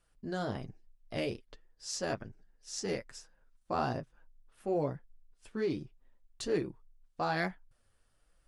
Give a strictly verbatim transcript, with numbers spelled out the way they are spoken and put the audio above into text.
nine, eight, seven, six, five, four, three, two, fire.